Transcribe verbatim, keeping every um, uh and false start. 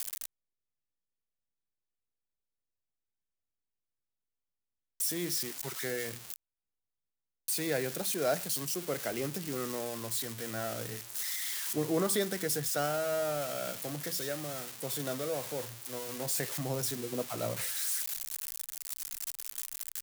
Sí, sí, porque sí, hay otras ciudades que son súper calientes y uno no, no siente nada de... u- Uno siente que se está, ¿cómo es que se llama? Cocinando al vapor. No, no sé cómo decirlo en una palabra.